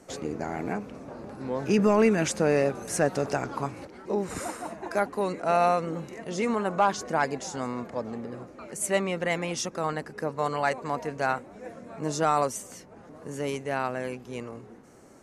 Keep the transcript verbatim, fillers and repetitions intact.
dana. I boli me što je sve to tako. Uf, kako um, živimo na baš tragičnom podneblju. Sve mi je vreme išao kao nekakav ono light motiv da, nažalost, za ideale ginu.